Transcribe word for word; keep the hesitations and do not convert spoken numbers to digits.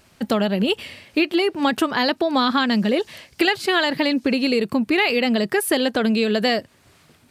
தொடரணி Idlib மற்றும் Aleppo மாகாணங்களில் கிளர்ச்சியாளர்களின் பிடியில் இருக்கும் பிற இடங்களுக்கு செல்ல தொடங்கியுள்ளது.